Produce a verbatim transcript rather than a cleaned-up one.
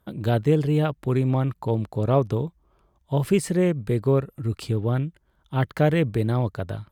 ᱜᱟᱫᱮᱞ ᱨᱮᱭᱟᱜ ᱯᱚᱨᱤᱢᱟᱱ ᱠᱚᱢ ᱠᱚᱨᱟᱣ ᱫᱚ ᱚᱯᱷᱤᱥ ᱨᱮ ᱵᱮᱜᱚᱨ ᱨᱩᱠᱷᱤᱭᱟᱹᱣᱟᱱ ᱟᱴᱠᱟᱨᱮ ᱵᱮᱱᱟᱣ ᱟᱠᱟᱫᱟ ᱾